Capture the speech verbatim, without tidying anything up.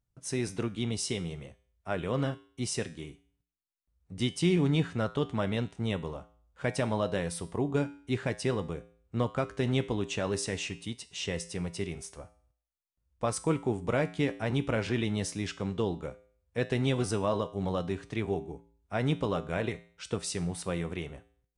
с другими семьями – Алена и Сергей. Детей у них на тот момент не было, хотя молодая супруга и хотела бы, но как-то не получалось ощутить счастье материнства. Поскольку в браке они прожили не слишком долго, это не вызывало у молодых тревогу, они полагали, что всему свое время.